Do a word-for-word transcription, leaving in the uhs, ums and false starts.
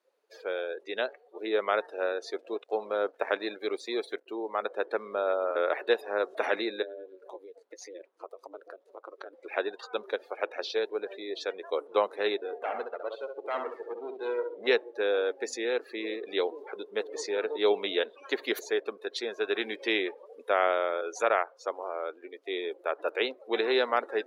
في ديناء، وهي معناتها سيرتو تقوم بتحاليل الفيروسيه، وسيرتو معناتها تم احداثها بتحاليل الكوفيد بي سي ار، خاطر قبل كانت فكر كانت الحاليل اللي تخدم كانت في فرحات حشاد ولا في شرنيكول. دونك هي تعمل برشا، وتعمل في حدود مئة بي سي ار في اليوم، حدود مئة بي سي ار يوميا. كيف كيف سيتم تدشين زاد رينيتي نتاع زرع سموها لونيتي نتاع التطعيم، واللي هي معناتها